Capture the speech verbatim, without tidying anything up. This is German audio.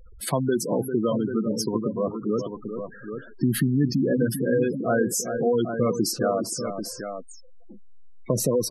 Fumbles aufgesammelt wird und zurückgebracht wird, definiert die N F L als All-Purpose Yards. Was daraus